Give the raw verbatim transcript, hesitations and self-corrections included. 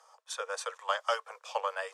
So they're sort of like open pollinate